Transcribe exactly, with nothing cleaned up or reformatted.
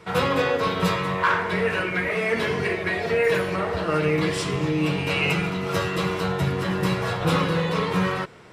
I met a man who invented a money machine.